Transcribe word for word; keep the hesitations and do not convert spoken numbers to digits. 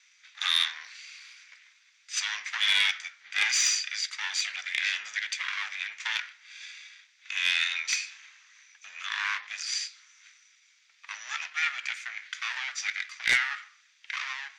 Um, so I want to point out that this is closer to the end of the guitar, the input, and the knob is a little bit of a different color. It's like a clear yellow.